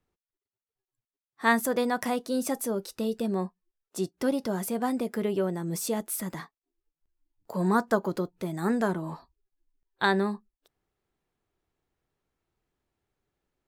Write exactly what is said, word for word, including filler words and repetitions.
半袖の解禁シャツを着ていても、じっとりと汗ばんでくるような蒸し暑さだ。困ったことってなんだろう。あの、